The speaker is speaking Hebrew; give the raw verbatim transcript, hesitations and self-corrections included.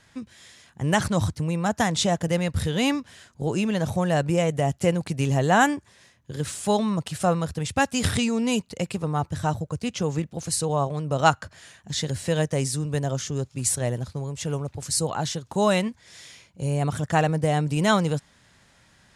אנחנו, החתומים מטה, אנשי האקדמיה הבכירים, רואים לנכון להביע את דעתנו כדלהלן. רפורמה מקיפה במערכת המשפט היא חיונית עקב המהפכה החוקתית שהוביל פרופסור אהרון ברק, אשר הפרה את האיזון בין הרשויות בישראל. אנחנו אומרים שלום לפרופסור אשר כהן, המחלקה למדעי המדינה, אוניברסיטת